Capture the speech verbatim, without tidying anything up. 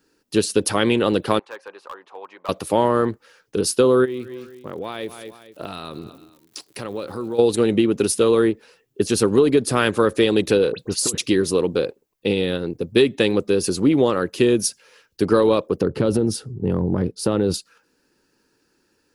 just the timing on the context I just already told you about the farm, the distillery, my wife, um, kind of what her role is going to be with the distillery. It's just a really good time for our family to, to switch gears a little bit. And the big thing with this is we want our kids to grow up with their cousins. You know, my son is